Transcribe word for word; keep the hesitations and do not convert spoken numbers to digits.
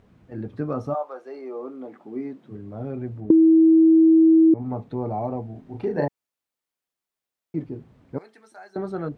اللي بتبقى صعبة زي ما قلنا الكويت والمغرب وهم بتوع العرب وكده يعني كتير كده. لو انت مثلا عايزه مثلا